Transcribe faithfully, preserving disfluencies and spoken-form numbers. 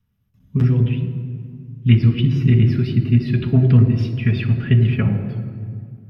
Aujourd'hui, les offices et les sociétés se trouvent dans des situations très différentes.